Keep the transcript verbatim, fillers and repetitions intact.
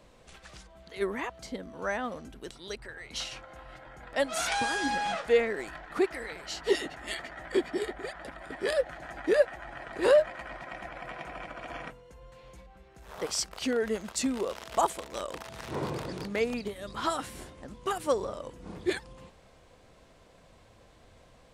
They wrapped him round with licorice and spun him very quickerish. They secured him to a buffalo and made him huff and buffalo.